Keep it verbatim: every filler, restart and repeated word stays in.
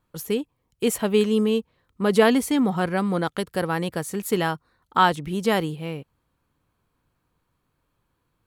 سے اس حویلی میں مجالس محرم منعقد کروانے کا سلسلہ آج بھی جاری ہے ۔